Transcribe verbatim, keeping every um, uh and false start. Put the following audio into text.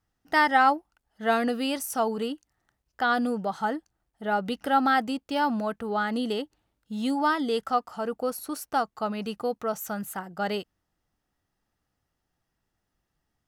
मुक्ता राव, रणवीर शौरी, कानू बहल र विक्रमादित्य मोटवानीले युवा लेखकहरूको सुस्त कमेडीको प्रशंसा गरे।